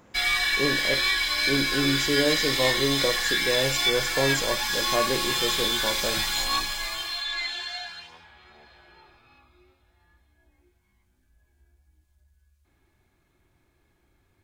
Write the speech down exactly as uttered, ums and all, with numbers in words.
In, in incidents involving toxic gas, the response of the public is also important.